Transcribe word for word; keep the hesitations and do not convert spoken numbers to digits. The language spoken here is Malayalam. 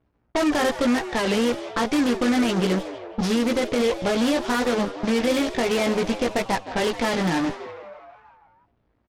ഒപ്പം പറക്കുന്ന കലയിൽ അതിനിപുണനെങ്കിലും ജീവിതത്തിലെ വലിയ ഭാഗവും നിഴലിൽ കഴിയാൻ വിധിക്കപ്പെട്ട കളിക്കാരനാണ്.